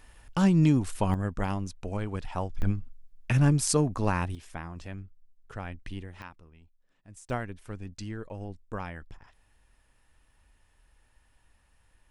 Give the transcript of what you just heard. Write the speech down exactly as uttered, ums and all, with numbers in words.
"I knew Farmer Brown's boy would help him, and I'm so glad he found him," cried Peter happily, and started for the dear old briar-patch.